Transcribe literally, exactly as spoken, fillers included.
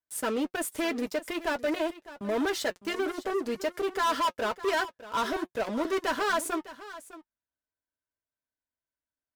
समीपस्थे द्विचक्रिकापणे मम शक्त्यनुरूपं द्विचक्रिकाः प्राप्य अहं प्रमुदितः आसम्।